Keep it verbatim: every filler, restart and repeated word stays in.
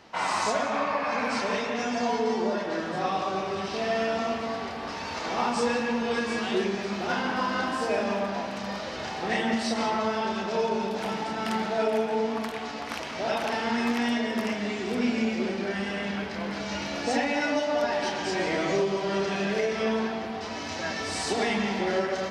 Swing girl.